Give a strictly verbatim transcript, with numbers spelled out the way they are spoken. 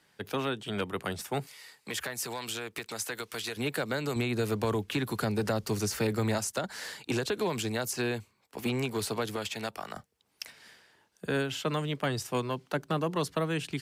Doktorze, dzień dobry Państwu. Mieszkańcy Łomży piętnastego października będą mieli do wyboru kilku kandydatów ze swojego miasta. I dlaczego łomżyniacy powinni głosować właśnie na Pana? Szanowni Państwo, no tak na dobrą sprawę, jeśli